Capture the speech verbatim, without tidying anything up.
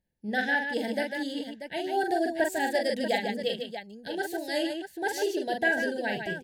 ꯅꯍꯥꯛꯀꯤ ꯍꯟꯗꯛꯀꯤ ꯑꯩꯉꯣꯟꯗ ꯎꯠꯄ ꯁꯥꯖꯠ ꯑꯗꯨ ꯌꯥꯅꯤꯡꯗꯦ ꯑꯃꯁꯨꯡ ꯑꯩ ꯃꯁꯤꯒꯤ ꯃꯇꯥꯡꯗ ꯅꯨꯡꯉꯥꯏꯇꯦ꯫